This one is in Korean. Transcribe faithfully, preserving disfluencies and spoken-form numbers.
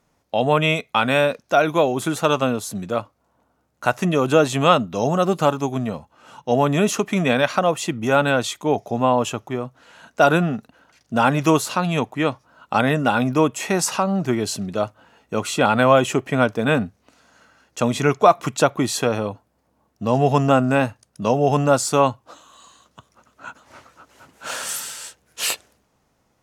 어머니, 아내, 딸과 옷을 사러 다녔습니다. 같은 여자지만 너무나도 다르더군요. 어머니는 쇼핑 내내 한없이 미안해하시고 고마워하셨고요. 딸은 난이도 상이었고요. 아내는 난이도 최상 되겠습니다. 역시 아내와의 쇼핑할 때는 정신을 꽉 붙잡고 있어야 해요. 너무 혼났네. 너무 혼났어.